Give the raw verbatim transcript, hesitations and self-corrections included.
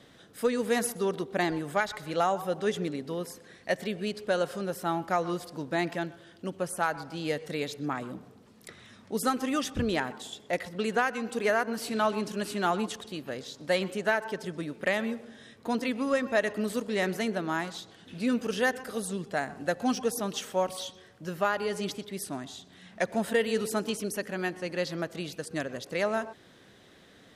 Foi o vencedor do Prémio Vasco Vilalva dois mil e doze, atribuído pela Fundação Carl Ludwig Gulbenkian no passado dia três de maio. Os anteriores premiados, a credibilidade e notoriedade nacional e internacional indiscutíveis da entidade que atribui o prémio, contribuem para que nos orgulhemos ainda mais de um projeto que resulta da conjugação de esforços de várias instituições, a Confraria do Santíssimo Sacramento da Igreja Matriz da Senhora da Estrela,